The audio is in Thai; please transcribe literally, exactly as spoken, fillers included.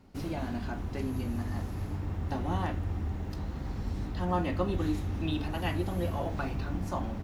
ชยานะครับใจเย็นๆนะฮะแต่ว่าทางเราเนี่ยก็มีบริมีพนักงานที่ต้องเลย์ออฟออกไปทั้งสอง